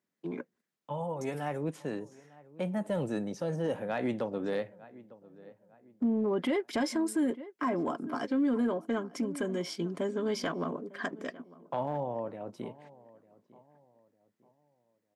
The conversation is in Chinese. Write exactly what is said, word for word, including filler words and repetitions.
哦，原来如此。哎，那这样子你算是很爱运动，对不对？很爱运动，对不对？嗯，我觉得比较像是爱玩吧，就没有那种非常竞争的心，但是会想玩玩看这样。哦，了解。